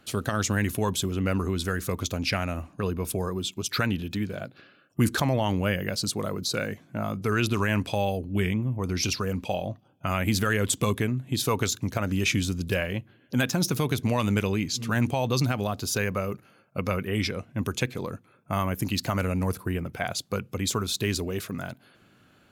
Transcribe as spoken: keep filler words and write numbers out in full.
For Congressman Randy Forbes, who was a member who was very focused on China really before it was was trendy to do that. We've come a long way, I guess is what I would say. Uh, there is the Rand Paul wing, or there's just Rand Paul. Uh, he's very outspoken. He's focused on kind of the issues of the day. And that tends to focus more on the Middle East. Mm-hmm. Rand Paul doesn't have a lot to say about about Asia in particular. Um, I think he's commented on North Korea in the past, but but he sort of stays away from that.